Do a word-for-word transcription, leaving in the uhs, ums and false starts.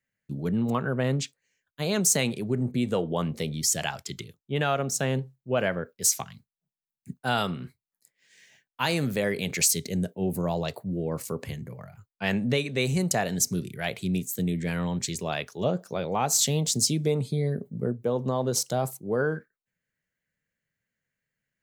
you wouldn't want revenge. I am saying it wouldn't be the one thing you set out to do. You know what I'm saying? Whatever is fine. Um, I am very interested in the overall like war for Pandora. And they they hint at it in this movie, right? He meets the new general and she's like, look, like lots changed since you've been here. We're building all this stuff. We're